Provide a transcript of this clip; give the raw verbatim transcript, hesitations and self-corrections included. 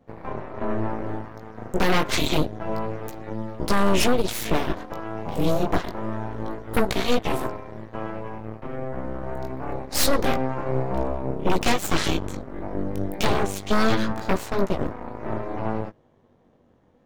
Dans la prairie, de jolies fleurs vibrent au gré du vent. Soudain, le gars s'arrête et inspire profondément.